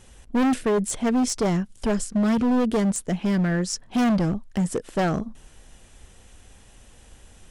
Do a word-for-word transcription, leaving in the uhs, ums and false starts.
Winfried's heavy staff thrust mightily against the hammer's handle as it fell.